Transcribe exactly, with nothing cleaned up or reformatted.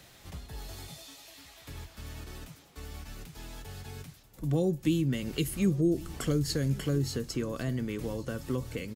While beaming, if you walk closer and closer to your enemy while they're blocking,